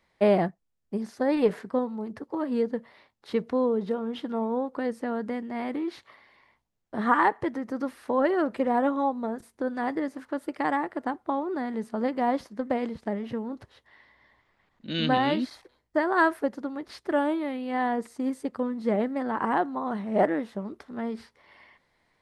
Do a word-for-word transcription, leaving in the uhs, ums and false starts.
É, isso aí, ficou muito corrido. Tipo, o Jon Snow conheceu a Daenerys rápido e tudo foi, criaram romance do nada e você ficou assim, caraca, tá bom, né? Eles são legais, tudo bem, eles estarem juntos. Uhum. Mas, sei lá, foi tudo muito estranho. E a Cersei com o Jaime lá, ah, morreram junto, mas